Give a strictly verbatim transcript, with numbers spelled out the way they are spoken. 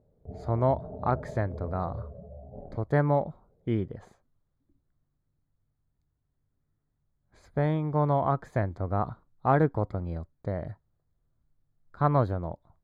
そのアクセントがとてもいいです。スペイン語のアクセントがあることによって、彼女の